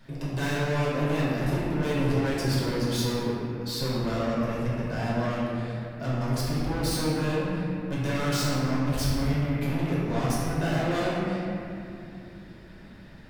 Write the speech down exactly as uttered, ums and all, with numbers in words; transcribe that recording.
The dialogue, again, I think the way he writes his stories are so so well, and I think the dialogue amongst people is so good. Like there are some moments where you kind of get lost in the dialogue,